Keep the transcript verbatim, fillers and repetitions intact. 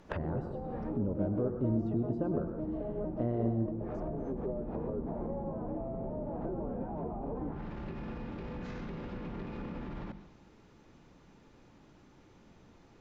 past November into December. And